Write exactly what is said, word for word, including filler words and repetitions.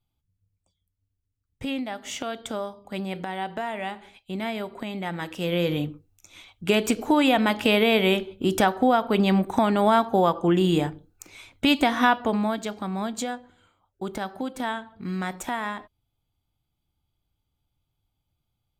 Pinda kushoto kwenye barabara inayokwenda Makerere. Geti kuu ya Makerere itakuwa kwenye mkono wako wa kulia. Pita hapo moja kwa moja, utakuta mataa